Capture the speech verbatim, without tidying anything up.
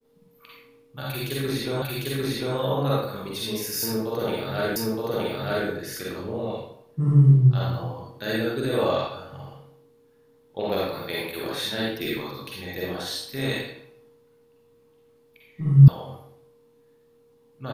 まあ、結局自分結局自分は音楽の道に進むことにはなる進むことにはなるんですけれども、うん、あの大学ではあの音楽の勉強はしないっていうことを決めてまして、うん、あのま